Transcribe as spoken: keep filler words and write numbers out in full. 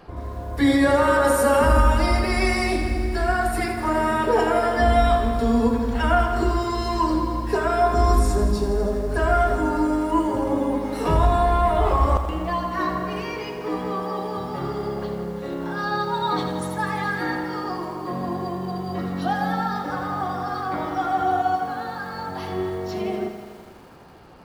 Biasa ini tersimpan hanya untuk aku, kamu saja tahu. Oh, tinggalkan diriku, oh sayangku. Oh, oh, oh, oh.